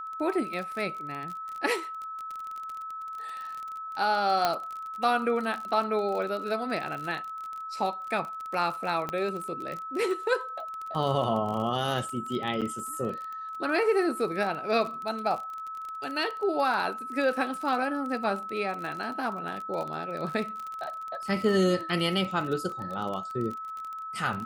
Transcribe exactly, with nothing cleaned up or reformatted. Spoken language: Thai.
พูดถึงเอฟเฟกต์นะ เอ่อตอนดูนะตอนดูแล้วก็เหมือนอันนั้นน่ะช็อกกับปลาฟลาวเดอร์สุดๆเลย อ๋อ ซี จี ไอ สุดมันไม่ใช่สุดๆขนาดนั้นแบบมันแบบมันน่ากลัวคือทั้งฟลาวเดอร์ทั้งเซบาสเตียนน่ะหน้าตามันน่ากลัวมากเลยเว้ย ๆ ใช่คืออันเนี้ยในความรู้สึกของเราอ่ะคือ ถาม